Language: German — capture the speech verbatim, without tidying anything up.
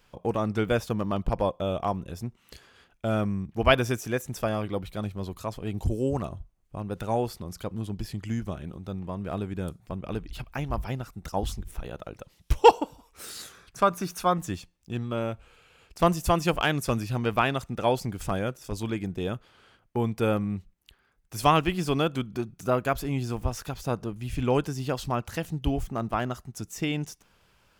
oder an Silvester mit meinem Papa äh, Abendessen. Ähm, wobei das jetzt die letzten zwei Jahre, glaube ich, gar nicht mal so krass war. Wegen Corona waren wir draußen und es gab nur so ein bisschen Glühwein und dann waren wir alle wieder, waren wir alle, ich habe einmal Weihnachten draußen gefeiert, Alter. Boah, zwanzig zwanzig, im äh, zwanzig zwanzig auf einundzwanzig haben wir Weihnachten draußen gefeiert, das war so legendär und ähm, das war halt wirklich so, ne, du, da gab es irgendwie so, was gab's da, wie viele Leute sich aufs Mal treffen durften an Weihnachten zu zehnt.